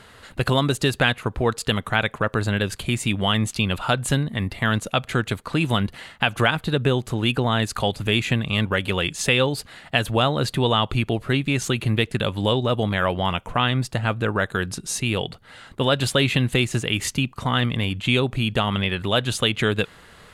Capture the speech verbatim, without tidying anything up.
The Columbus Dispatch reports Democratic Representatives Casey Weinstein of Hudson and Terrence Upchurch of Cleveland have drafted a bill to legalize cultivation and regulate sales, as well as to allow people previously convicted of low-level marijuana crimes to have their records sealed. The legislation faces a steep climb in a G O P-dominated legislature that